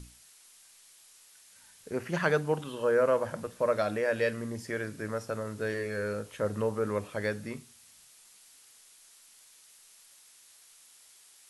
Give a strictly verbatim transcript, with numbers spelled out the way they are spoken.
في حاجات برضو صغيرة بحب اتفرج عليها، اللي هي الميني سيريز دي مثلا زي تشيرنوبل والحاجات دي.